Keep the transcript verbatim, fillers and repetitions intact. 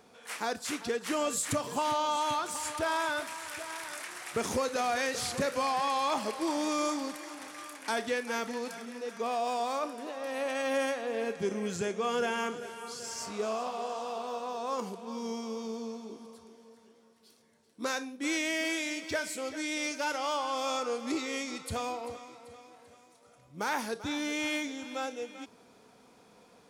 هرچی که جز تو خواستم به خدا اشتباه بود، اگه نبود نگاهت روزگارم سیاه بود. من بی کس و بی قرار بی تا مهدی من بی